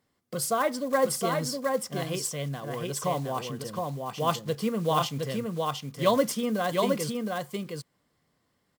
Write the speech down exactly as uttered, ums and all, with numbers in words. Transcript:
Besides the Redskins, Besides the Redskins, and I hate saying that word. Let's call them Washington. Let's call them Washington. Was- the team in Washington. The team in Washington. The only team that I the think only is, team that I think is